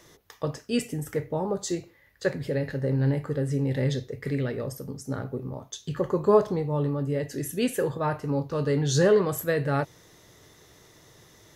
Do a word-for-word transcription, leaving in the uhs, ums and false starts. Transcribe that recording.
Od istinske pomoći, čak bih rekla da im na nekoj razini režete krila i osobnu snagu i moć. I koliko god mi volimo djecu i svi se uhvatimo u to da im želimo sve dati,